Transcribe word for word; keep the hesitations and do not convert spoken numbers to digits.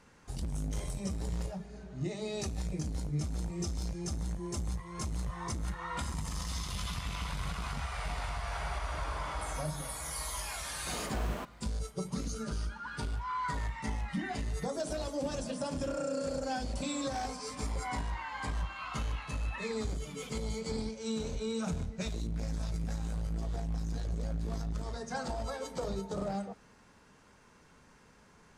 Yeah. The business. ¿Dónde están las mujeres que están tranquilas? Eh, eh, eh, eh, hey, no vengas el tiempo, aprovecha el momento y tra